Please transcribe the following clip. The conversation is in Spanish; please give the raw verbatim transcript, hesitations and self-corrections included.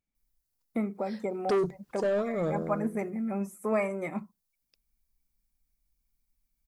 En cualquier momento puede Total. aparecer en un sueño.